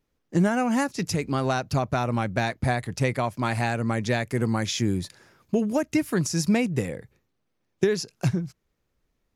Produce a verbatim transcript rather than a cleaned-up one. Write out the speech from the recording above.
And I don't have to take my laptop out of my backpack or take off my hat or my jacket or my shoes. Well, what difference is made there? There's